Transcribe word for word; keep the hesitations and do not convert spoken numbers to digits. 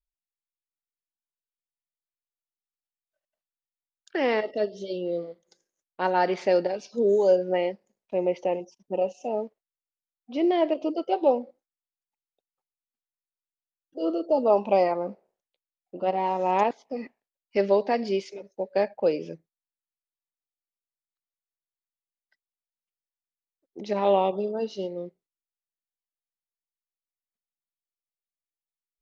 É, tadinho. A Lari saiu das ruas, né. Foi uma história de superação. De nada, tudo tá bom. Tudo tá bom pra ela. Agora a Alaska, revoltadíssima com qualquer coisa. Já logo imagino.